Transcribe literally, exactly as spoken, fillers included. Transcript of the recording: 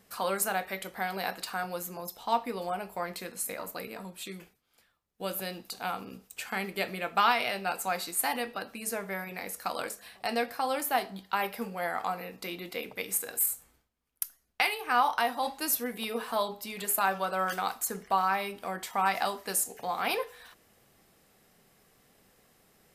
colors that I picked apparently at the time was the most popular one according to the sales lady. I hope she wasn't um, trying to get me to buy it and that's why she said it, but these are very nice colors. And they're colors that I can wear on a day-to-day basis. Anyhow, I hope this review helped you decide whether or not to buy or try out this line.